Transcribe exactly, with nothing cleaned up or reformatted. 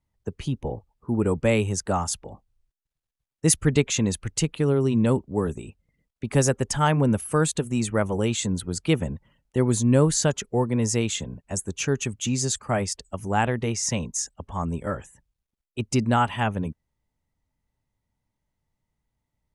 the people who would obey his gospel. This prediction is particularly noteworthy because at the time when the first of these revelations was given, there was no such organization as the Church of Jesus Christ of Latter-day Saints upon the earth. It did not have an